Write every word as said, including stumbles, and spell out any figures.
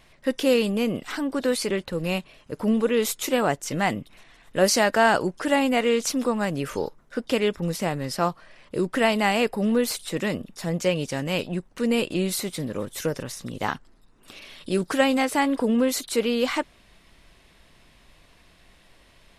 흑해에 있는 항구 도시를 통해 곡물을 수출해왔지만 러시아가 우크라이나를 침공한 이후 흑해를 봉쇄하면서 우크라이나의 곡물 수출은 전쟁 이전의 육분의 일 수준으로 줄어들었습니다. 이 우크라이나산 곡물 수출이 합